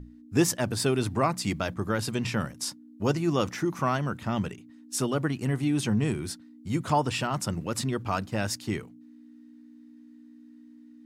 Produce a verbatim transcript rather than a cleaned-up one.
This episode is brought to you by Progressive Insurance. Whether you love true crime or comedy, celebrity interviews or news, you call the shots on what's in your podcast queue.